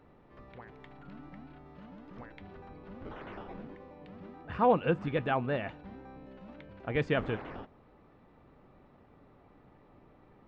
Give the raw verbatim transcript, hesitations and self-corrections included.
How on earth do you get down there? I guess you have to...